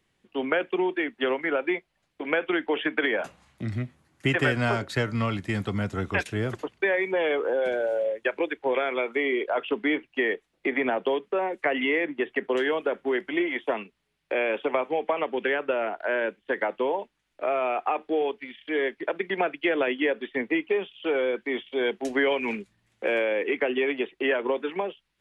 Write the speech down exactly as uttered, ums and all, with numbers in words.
του μέτρου, την πληρωμή δηλαδή του μέτρου είκοσι τρία. Mm-hmm. Πείτε να με... ξέρουν όλοι τι είναι το μέτρο είκοσι τρία. Το είκοσι τρία είναι ε, για πρώτη φορά, δηλαδή αξιοποιήθηκε η δυνατότητα καλλιέργειες και προϊόντα που επλήγησαν ε, σε βαθμό πάνω από τριάντα τοις εκατό ε, από, τις, ε, από την κλιματική αλλαγή, από τις συνθήκες ε, τις, ε, που βιώνουν ε, οι καλλιέργειες, οι αγρότες μας.